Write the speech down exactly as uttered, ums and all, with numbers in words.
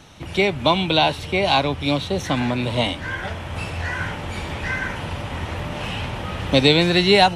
के bomb blast के आरोपियों से संबंध हैं। मैं देवेंद्र जी आप